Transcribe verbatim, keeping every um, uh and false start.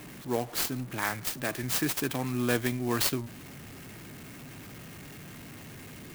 rocks and plants that insisted on living were so